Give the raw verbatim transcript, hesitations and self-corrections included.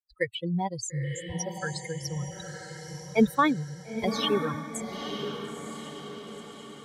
prescription medicines as a first resort. And finally, as she writes,